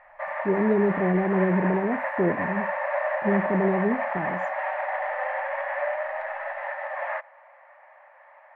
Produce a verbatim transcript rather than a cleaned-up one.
Eu, minha mãe trabalhava, mas ela trabalhava fora, né? Ela trabalhava em casa.